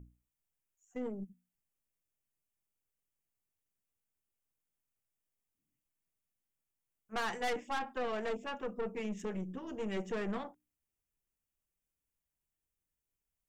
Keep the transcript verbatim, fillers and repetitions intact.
Sim. Ma l'hai fatto, l'hai fatto proprio in solitudine, cioè non